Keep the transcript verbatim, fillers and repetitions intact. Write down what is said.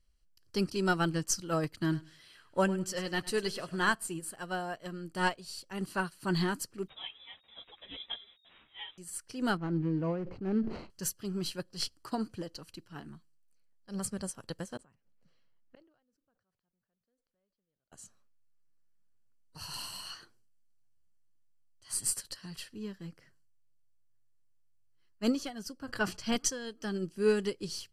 den Klimawandel zu leugnen. Und äh, natürlich auch Nazis, aber ähm, da ich einfach von Herzblut dieses Klimawandel leugnen, das bringt mich wirklich komplett auf die Palme. Dann lassen wir das heute besser sein. Wenn du eine Superkraft haben könntest, welche wäre das? Oh, das ist total schwierig. Wenn ich eine Superkraft hätte, dann würde ich